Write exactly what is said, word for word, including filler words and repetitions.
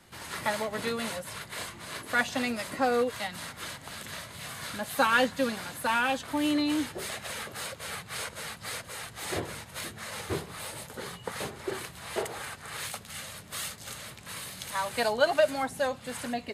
kind of what we're doing is freshening the coat and massage, doing a massage cleaning. I'll get a little bit more soap just to make it